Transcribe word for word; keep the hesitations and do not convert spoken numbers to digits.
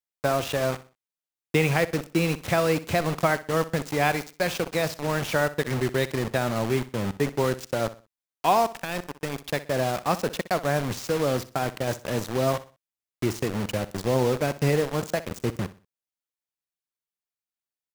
Bell Show. Danny Heifetz, Danny Kelly, Kevin Clark, Nora Princiati, special guest Warren Sharp. They're going to be breaking it down all week, doing big board stuff. All kinds of things. Check that out. Also, check out Ryan Russillo's podcast as well. He's sitting in the draft as well. We're about to hit it in one second. Stay tuned.